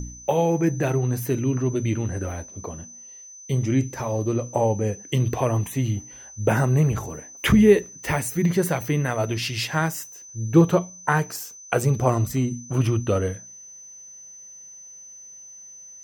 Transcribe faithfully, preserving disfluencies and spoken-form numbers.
آب درون سلول رو به بیرون هدایت میکنه. اینجوری تعادل آب این پارامسی به هم نمیخوره. توی تصویری که صفحه نود و شش هست دو تا عکس از این پارامسی وجود داره.